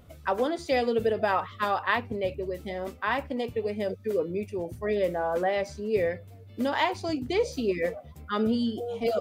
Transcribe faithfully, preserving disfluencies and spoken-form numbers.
I want to share a little bit about how I connected with him. I connected with him through a mutual friend uh, last year. No, actually this year. Um, he helped